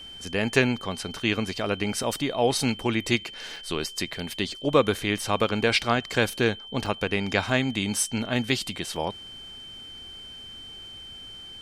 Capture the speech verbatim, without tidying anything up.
Die Präsidentin konzentrieren sich allerdings auf die Außenpolitik. So ist sie künftig Oberbefehlshaberin der Streitkräfte und hat bei den Geheimdiensten ein wichtiges Wort.